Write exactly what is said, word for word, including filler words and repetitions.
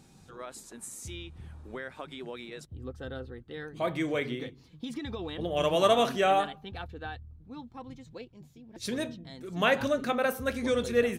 the rusts and see where Huggy Wuggy is. He looks at us right there. Huggy Wuggy. He's gonna go in. Oğlum arabalara bak ya. And I think after that we'll probably just wait and see what. Şimdi Michael'ın kamerasındaki görüntüleri